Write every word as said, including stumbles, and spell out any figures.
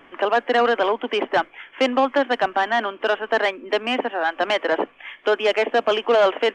que el va treure de l'autopista fent voltes de campana en un tros de terreny de més de setanta metres. Tot i aquesta pel·lícula dels fets